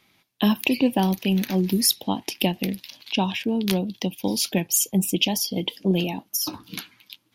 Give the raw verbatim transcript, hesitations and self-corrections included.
After developing a loose plot together, Joshua wrote the full scripts and suggested layouts.